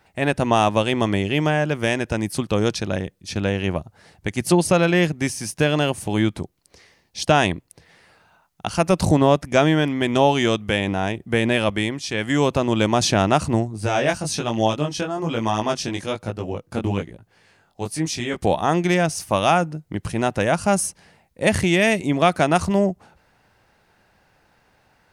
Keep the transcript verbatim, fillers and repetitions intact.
אין את המעברים המהירים האלה, ואין את הניצול טעויות של, ה... של היריבה. בקיצור סלליך, this is Turner for you too. שתיים, אחת התכונות, גם אם הן מינוריות בעיניי, בעיני רבים, שהביאו אותנו למה שאנחנו, זה היחס של המועדון שלנו למעמד שנקרא כדור... כדורגל. רוצים שיהיה פה אנגליה, ספרד, מבחינת היחס, איך יהיה אם רק אנחנו